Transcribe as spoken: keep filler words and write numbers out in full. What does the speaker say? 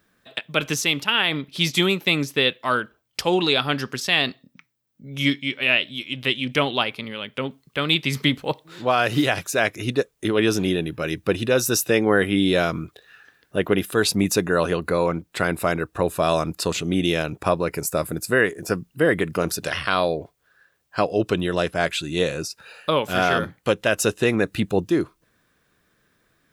But at the same time, he's doing things that are totally one hundred percent you, you, uh, you that you don't like, and you're like, don't don't eat these people. Well, yeah, exactly. He, he well, he doesn't eat anybody, but he does this thing where he, um, like when he first meets a girl, he'll go and try and find her profile on social media and public and stuff, and it's very it's a very good glimpse into how how open your life actually is. Oh, for um, sure. But that's a thing that people do.